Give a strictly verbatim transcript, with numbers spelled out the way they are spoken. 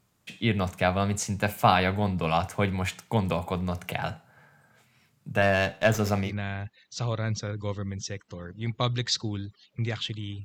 írnod kell valamit, szinte fáj a gondolat, hogy most gondolkodnod kell. De ez az, ami... Na, sa horan sa government sector, yung public school, hindi actually